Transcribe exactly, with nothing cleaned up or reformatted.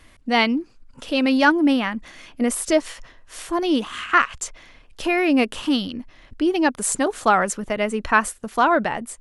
Then came a young man in a stiff, funny hat, carrying a cane, beating up the snowflowers with it as he passed the flower beds.